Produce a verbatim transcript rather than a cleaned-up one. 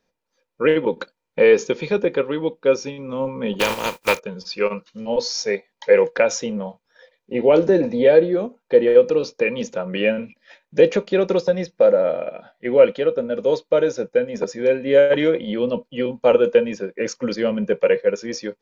Reebok. Este, fíjate que Reebok casi no me llama la atención, no sé, pero casi no. Igual del diario, quería otros tenis también. De hecho, quiero otros tenis para, igual, quiero tener dos pares de tenis así del diario y uno y un par de tenis exclusivamente para ejercicio.